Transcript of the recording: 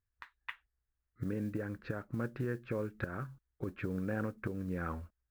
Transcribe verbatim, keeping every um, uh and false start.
Min dyang cak matye col tar ocung neno tung nyao.